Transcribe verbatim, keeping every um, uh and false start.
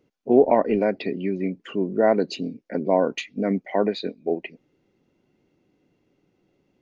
All are elected using plurality at large, nonpartisan voting.